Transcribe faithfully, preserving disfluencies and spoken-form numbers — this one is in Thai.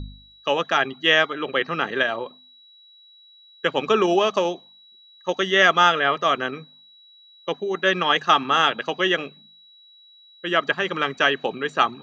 เขาอาการแย่ไปลงไปเท่าไหนแล้วแต่ผมก็รู้ว่าเขาเขาก็แย่มากแล้วตอนนั้นเขาพูดได้น้อยคำมากแต่เขาก็ยังพยายามจะให้กำลังใจผมด้วยซ้ำ